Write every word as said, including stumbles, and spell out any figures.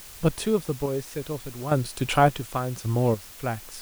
But two of the boys set off at once to try to find some more of the flax.